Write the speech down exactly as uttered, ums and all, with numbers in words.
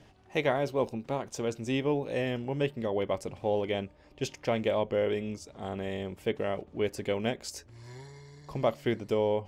Hey guys, welcome back to Resident Evil. Um, we're making our way back to the hall again, just to try and get our bearings and um, figure out where to go next. Come back through the door,